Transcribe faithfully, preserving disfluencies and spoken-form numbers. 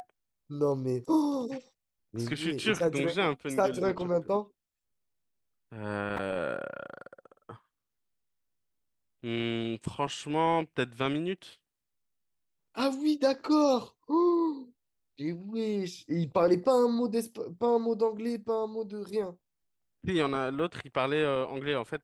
Non, mais. Oh, Parce mais que je suis oui, et ça turc, a donc duré, j'ai un peu une ça a gueule de duré turc. combien de temps? Euh, hmm, franchement, peut-être vingt minutes. Ah oui, d'accord. Oh, et wesh. Et il parlait pas un mot d'espa- pas un mot d'anglais, pas un mot de rien. Si, il y en a l'autre, il parlait euh, anglais. En fait,